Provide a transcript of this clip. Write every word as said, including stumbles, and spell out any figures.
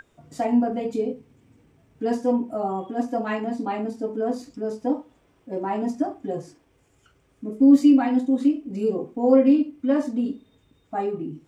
Sign बदलायचे, प्लसचं प्लसचं minus, मायनसचं plus, प्लसचं मायनसचं plus. Mug to C minus two C zero, four D plus D five D.